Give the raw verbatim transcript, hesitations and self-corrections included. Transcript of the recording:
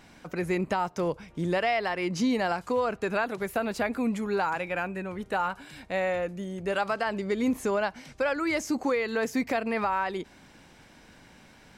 Ha presentato il re, la regina, la corte. Tra l'altro quest'anno c'è anche un giullare, grande novità eh, di, del Ramadan di Bellinzona. Però lui è su quello, è sui carnevali.